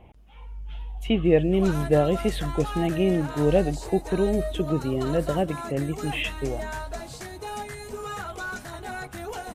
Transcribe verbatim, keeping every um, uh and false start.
Ttidiren yimezdaɣ-is iseggasen-agi i neggura deg ukukru d tugdya, ladɣa deg tallit n ccetwa.